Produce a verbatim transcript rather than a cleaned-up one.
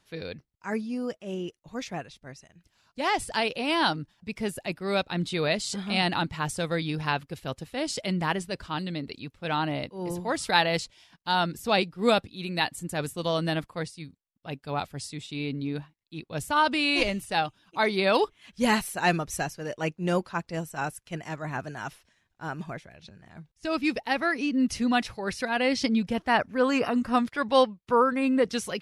food. Are you a horseradish person? Yes, I am, because I grew up, I'm Jewish, uh-huh. and on Passover you have gefilte fish, and that is the condiment that you put on it, Ooh. is horseradish. Um, so I grew up eating that since I was little, and then, of course, you like go out for sushi and you eat wasabi, and so are you? Yes, I'm obsessed with it. Like, no cocktail sauce can ever have enough Um, horseradish in there. So if you've ever eaten too much horseradish and you get that really uncomfortable burning that just like